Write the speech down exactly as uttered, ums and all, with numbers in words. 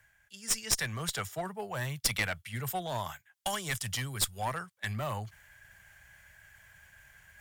Easiest and most affordable way to get a beautiful lawn. All you have to do is water and mow